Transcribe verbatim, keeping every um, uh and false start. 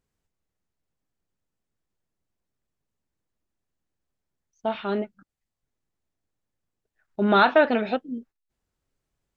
صح عندك. هم عارفه كانوا بيحطوا.